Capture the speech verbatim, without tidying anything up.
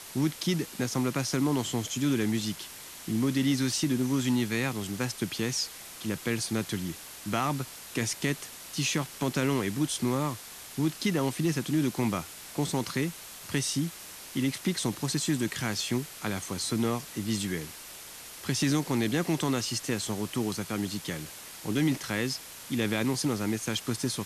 Woodkid n'assemble pas seulement dans son studio de la musique. Il modélise aussi de nouveaux univers dans une vaste pièce qu'il appelle son atelier. Barbe, casquette, t-shirt, pantalon et boots noirs, Woodkid a enfilé sa tenue de combat. Concentré, précis, il explique son processus de création à la fois sonore et visuel. Précisons qu'on est bien content d'assister à son retour aux affaires musicales. En deux mille treize, il avait annoncé dans un message posté sur